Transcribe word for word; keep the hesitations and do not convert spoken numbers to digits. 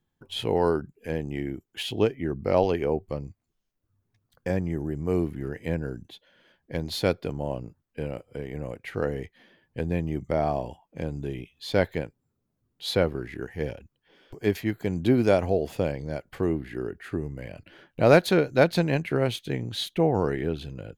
sword and you slit your belly open and you remove your innards and set them on, a, you know, a tray, and then you bow, and the second severs your head. If you can do that whole thing, that proves you're a true man. Now that's a that's an interesting story, isn't it?